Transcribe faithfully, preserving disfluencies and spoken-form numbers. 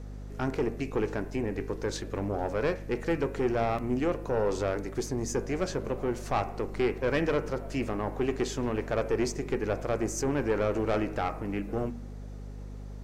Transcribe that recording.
anche le piccole cantine di potersi promuovere, e credo che la miglior cosa di questa iniziativa sia proprio il fatto che rendere attrattiva, no, quelle che sono le caratteristiche della tradizione e della ruralità, quindi il buon